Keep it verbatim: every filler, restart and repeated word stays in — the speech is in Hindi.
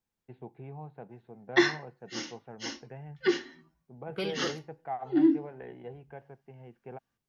सुखी हों, सभी सुंदर हों और सभी शोषण मुक्त रहें। तो बस बिल्कुल। यही सब कामना केवल यही कर सकते हैं, इसके अलावा